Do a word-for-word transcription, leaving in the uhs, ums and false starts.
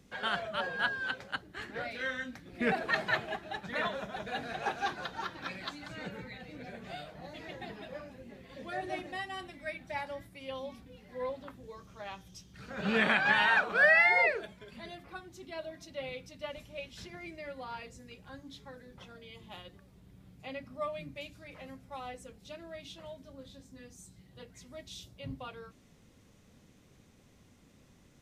Your turn. Where they met on the great battlefield, World of Warcraft. Yeah. Woo! And have come together today to dedicate sharing their lives in the uncharted journey ahead, and a growing bakery enterprise of generational deliciousness that's rich in butter.